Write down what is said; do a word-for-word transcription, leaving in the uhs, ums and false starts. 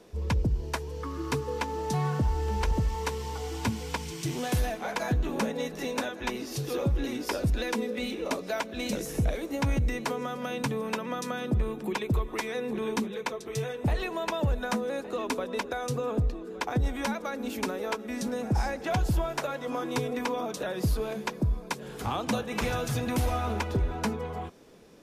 I can do anything I please, so please, just let me be, oh God, please. Everything we did on my mind do, on my mind do, cool it comprehend, do, cool it comprehend. Early mama when I wake up, I did thank God. And if you have an issue, now your business. I just want all the money in the world, I swear. I want all the girls in the world.